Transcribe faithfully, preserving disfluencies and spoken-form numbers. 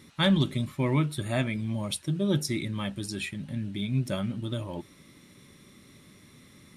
I'm looking forward to having more stability in my position and being done with the whole